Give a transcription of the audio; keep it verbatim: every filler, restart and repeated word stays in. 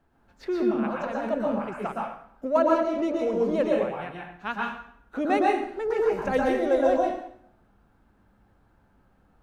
ชื่อหมาใจมันก็หมาไอ้สัตว์กูว่านี่นี่กูเหี้ยดีกว่าเนี่ยฮะคือไม่ไม่ไม่ใส่ใจนี่เลยเว้ย